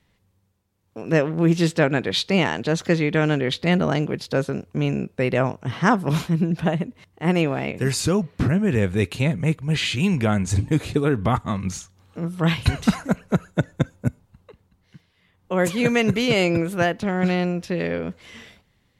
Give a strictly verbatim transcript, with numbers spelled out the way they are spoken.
that we just don't understand. Just because you don't understand a language doesn't mean they don't have one. But anyway. They're so primitive, they can't make machine guns and nuclear bombs. Right. Or human beings that turn into...